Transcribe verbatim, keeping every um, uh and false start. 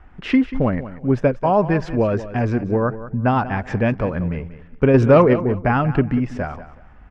Chief point was that all this was, as it were, not accidental in me, but as though it were bound to be so.